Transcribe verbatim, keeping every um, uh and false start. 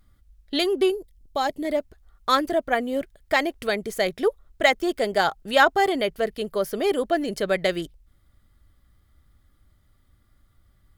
LinkedIn, PartnerUp, entrepreneur connect వంటి సైట్లు ప్రత్యేకంగా వ్యాపార నెట్వర్కింగ్ కోసమే రూపొందించబడ్డవి.